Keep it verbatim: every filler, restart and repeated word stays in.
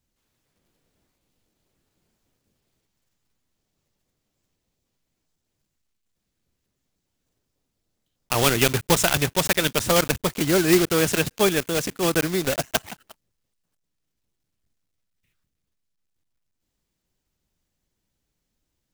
Ah, bueno, yo a mi esposa, a mi esposa que la empezó a ver después que yo le digo, te voy a hacer spoiler, te voy a decir cómo termina.